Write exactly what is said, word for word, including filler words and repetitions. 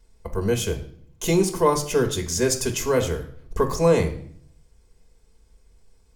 A permission. King's Cross Church exists to treasure, proclaim,